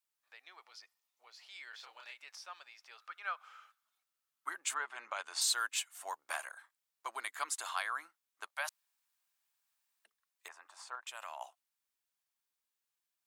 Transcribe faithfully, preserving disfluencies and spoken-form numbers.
They knew it was was here, so when they did some of these deals, but you know, we're driven by the search for better. But when it comes to hiring, the best isn't to search at all.